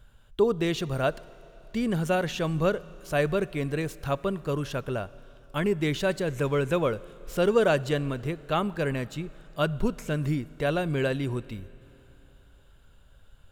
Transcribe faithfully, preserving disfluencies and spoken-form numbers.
तो देशभरात तीन हजार शंभर सायबर केंद्रे स्थापन करू शकला आणि देशाच्या जवळजवळ सर्व राज्यांमध्ये काम करण्याची अद्भुत संधी त्याला मिळाली होती.